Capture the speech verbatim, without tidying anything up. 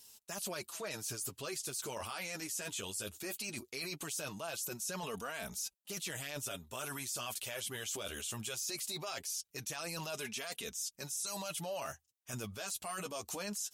That's why Quince is the place to score high-end essentials at fifty to eighty percent less than similar brands. Get your hands on buttery soft cashmere sweaters from just sixty bucks, Italian leather jackets, and so much more. And the best part about Quince,